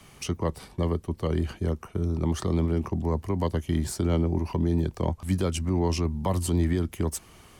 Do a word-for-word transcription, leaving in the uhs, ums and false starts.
Przykład nawet tutaj, jak na Myślanym Rynku była próba takiej syreny, uruchomienie, to widać było, że bardzo niewielki ocean